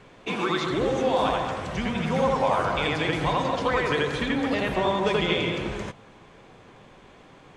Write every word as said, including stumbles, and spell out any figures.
Increase worldwide. Do your part and take public transit to and from the game.